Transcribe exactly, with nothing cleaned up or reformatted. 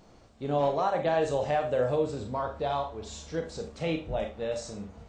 You know, a lot of guys will have their hoses marked out with strips of tape like this, and